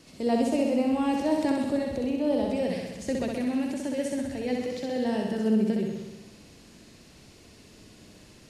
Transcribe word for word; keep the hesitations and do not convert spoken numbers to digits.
En la pieza que tenemos atrás estamos con el peligro de la piedra. Entonces en cualquier momento esa piedra se nos caía al techo de la, del dormitorio.